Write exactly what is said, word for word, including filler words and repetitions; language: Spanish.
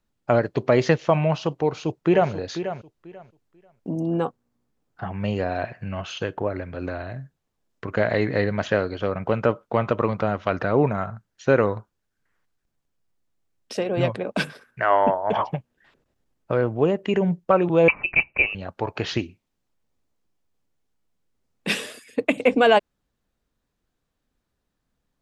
A ver, ¿tu país es famoso por sus pirámides? No. Amiga, no sé cuál en verdad, ¿eh? Porque hay, hay demasiado que sobran. ¿Cuántas cuántas preguntas me falta? ¿Una? ¿Cero? Cero, ya No. creo. No. A ver, voy a tirar un palo y voy a decir porque sí. Es mala